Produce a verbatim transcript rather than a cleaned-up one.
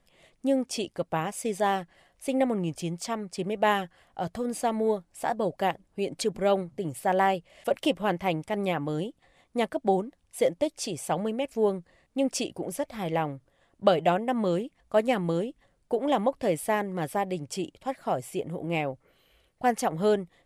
Nhưng chị Cờ Pá Xê Gia, sinh năm một nghìn chín trăm chín mươi ba, ở thôn Sa Mua, xã Bầu Cạn, huyện Chư Prong, tỉnh Gia Lai, vẫn kịp hoàn thành căn nhà mới. Nhà cấp bốn, diện tích chỉ sáu mươi mét vuông, nhưng chị cũng rất hài lòng. Bởi đón năm mới, có nhà mới, cũng là mốc thời gian mà gia đình chị thoát khỏi diện hộ nghèo. Quan trọng hơn,